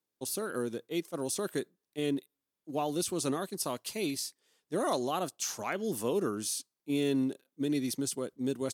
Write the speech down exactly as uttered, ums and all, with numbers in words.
or the Eighth Federal Circuit. And while this was an Arkansas case, there are a lot of tribal voters in many of these Midwestern